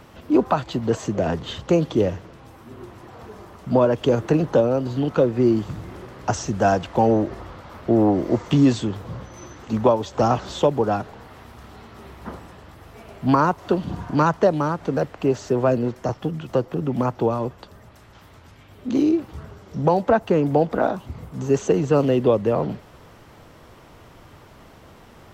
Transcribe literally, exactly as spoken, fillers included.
E o Partido da Cidade? Quem que é? Moro aqui há trinta anos, nunca vi a cidade com o, o, o piso igual está, só buraco. Mato, mato é mato, né? Porque você vai no... Tá tudo, tá tudo mato alto. E bom pra quem? Bom pra dezesseis anos aí do Adelmo.